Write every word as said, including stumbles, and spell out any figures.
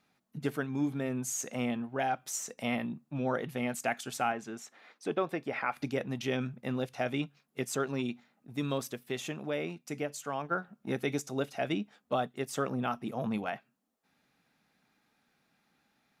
different movements and reps and more advanced exercises. So don't think you have to get in the gym and lift heavy. It's certainly the most efficient way to get stronger, I think, is to lift heavy, but it's certainly not the only way.